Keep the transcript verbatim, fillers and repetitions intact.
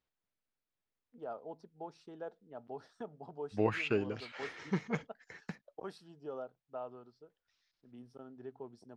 Ya o tip boş şeyler ya boş boş Boş şeyler. Boş, boş videolar daha doğrusu. Bir insanın direkt hobisine